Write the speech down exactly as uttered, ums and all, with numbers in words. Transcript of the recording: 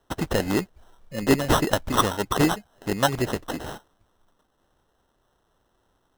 hospitaliers ont dénoncé à plusieurs reprises le manque d'effectifs.